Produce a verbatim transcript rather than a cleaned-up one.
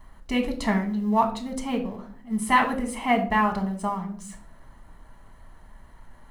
David turned and walked to the table and sat with his head bowed on his arms.